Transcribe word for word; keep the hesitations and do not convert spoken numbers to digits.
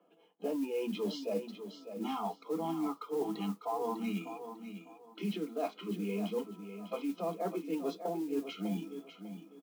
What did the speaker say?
Then the angel said, "Now put on your coat and follow me." Peter left with the angel, but he thought everything was only a dream.